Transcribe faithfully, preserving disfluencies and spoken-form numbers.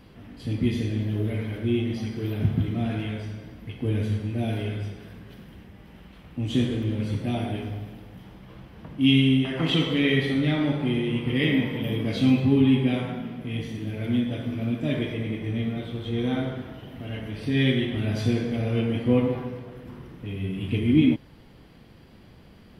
Se empiezan a inaugurar jardines, escuelas primarias, escuelas secundarias, un centro universitario. Y aquello que soñamos que, y creemos que la educación pública es la herramienta fundamental que tiene que tener una sociedad para crecer y para ser cada vez mejor, eh, y que vivimos.